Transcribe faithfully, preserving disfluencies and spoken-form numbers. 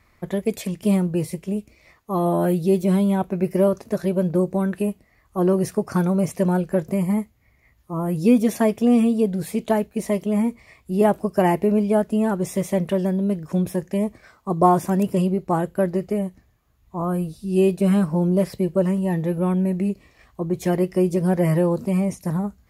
मटर के छिलके हैं बेसिकली, और ये जो है यहाँ पे बिक रहा होता है तकरीबन दो पाउंड के, और लोग इसको खानों में इस्तेमाल करते हैं। और ये जो साइकिलें हैं ये दूसरी टाइप की साइकिलें हैं, ये आपको किराए पे मिल जाती हैं। आप इससे सेंट्रल लंदन में घूम सकते हैं और बासानी कहीं भी पार्क कर देते हैं। और ये जो है होमलेस पीपल हैं, ये अंडरग्राउंड में भी और बेचारे कई जगह रह रहे होते हैं इस तरह।